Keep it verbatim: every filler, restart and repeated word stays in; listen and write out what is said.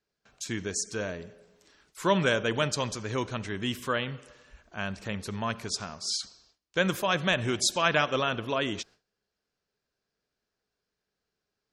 to this day. From there they went on to the hill country of Ephraim and came to Micah's house. Then the five men who had spied out the land of Laish